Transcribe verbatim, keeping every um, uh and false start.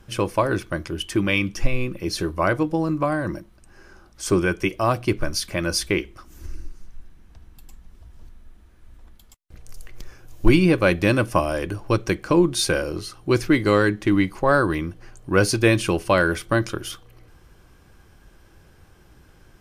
fire sprinklers to maintain a survivable environment so that the occupants can escape. We have identified what the code says with regard to requiring residential fire sprinklers.